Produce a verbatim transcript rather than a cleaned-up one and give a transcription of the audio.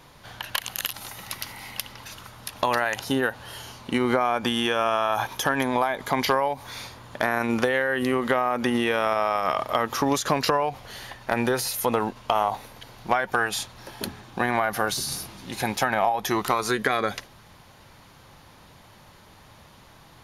Alright, here you got the uh, turning light control, and there you got the uh, uh, cruise control, and this for the uh, wipers, rain wipers. You can turn it all too, because it got a